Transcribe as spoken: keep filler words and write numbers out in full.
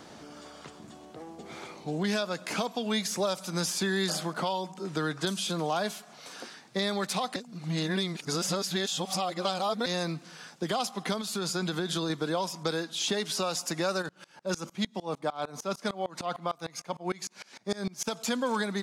Well, we have a couple weeks left in this series we're called The Redemption Life, and we're talking, and the gospel comes to us individually, but it also, but it shapes us together as the people of God, and so that's kind of what we're talking about the next couple weeks. In September, we're going to be